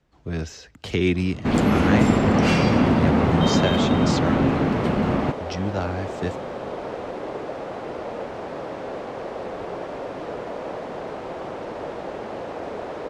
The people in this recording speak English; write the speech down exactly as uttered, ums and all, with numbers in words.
with Katie and I. We have a new session starting July fifteenth.